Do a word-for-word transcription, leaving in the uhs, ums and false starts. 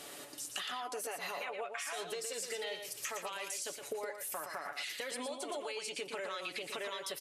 How does that help? Yeah, well, so this is going to provide support for her. There's multiple ways you can put it on. You can put it onto